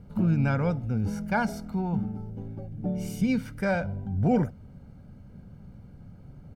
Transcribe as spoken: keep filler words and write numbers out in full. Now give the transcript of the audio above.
Народную сказку «Сивка-Бурка».